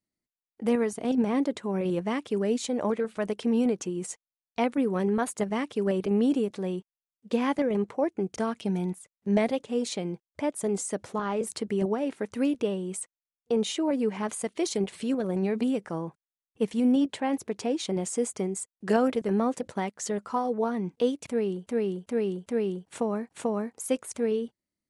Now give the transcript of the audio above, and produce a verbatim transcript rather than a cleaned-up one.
There is a mandatory evacuation order for the communities. Everyone must evacuate immediately. Gather important documents, medication, pets and supplies to be away for three days. Ensure you have sufficient fuel in your vehicle. If you need transportation assistance, go to the multiplex or call one eight three three three three four four six three.